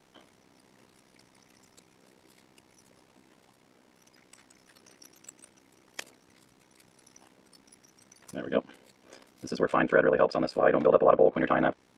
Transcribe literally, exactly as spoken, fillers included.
There we go. This is where fine thread really helps on this fly. You don't build up a lot of bulk when you're tying that.